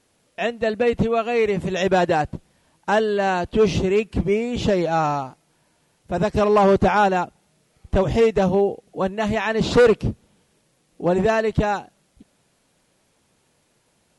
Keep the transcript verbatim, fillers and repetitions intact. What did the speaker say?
عند البيت وغيره في العبادات ألا تشرك بي شيئا. فذكر الله تعالى توحيده والنهي عن الشرك، ولذلك